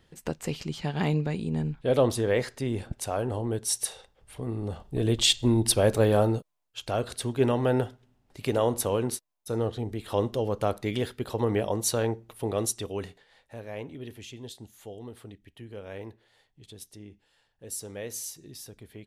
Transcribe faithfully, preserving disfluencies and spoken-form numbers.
jetzt tatsächlich herein bei Ihnen? Ja, da haben Sie recht. Die Zahlen haben jetzt von den letzten zwei, drei Jahren stark zugenommen. Die genauen Zahlen sind noch nicht bekannt, aber tagtäglich bekommen wir Anzeigen von ganz Tirol herein über die verschiedensten Formen von den Betrügereien. Ist das die S M S, ist ein Gefaked